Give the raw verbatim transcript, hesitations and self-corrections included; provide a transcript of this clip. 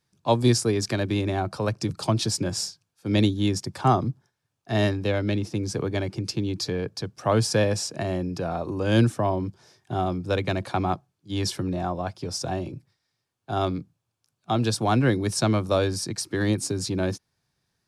obviously is going to be in our collective consciousness for many years to come. And there are many things that we're going to continue to to process and uh, learn from um, that are going to come up years from now, like you're saying. Um, I'm just wondering, with some of those experiences, you know,